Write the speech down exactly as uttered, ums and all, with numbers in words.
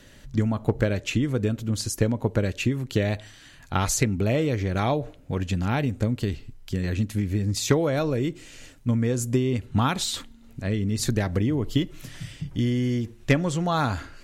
de uma cooperativa, dentro de um sistema cooperativo, que é a Assembleia Geral Ordinária, então, que, que a gente vivenciou ela aí no mês de março, né, início de abril aqui, e temos uma